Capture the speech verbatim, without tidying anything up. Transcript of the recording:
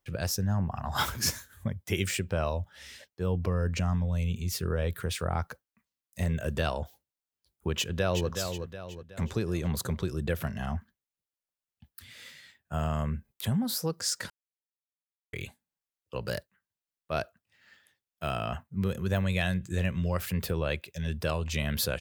of S N L monologues like Dave Chappelle, Bill Burr, John Mulaney, Issa Rae, Chris Rock, and Adele, which Adele looks Adele, Adele, Adele, completely, Adele. almost completely different now. Um, she almost looks a little bit, but uh, then we got then it morphed into like an Adele jam session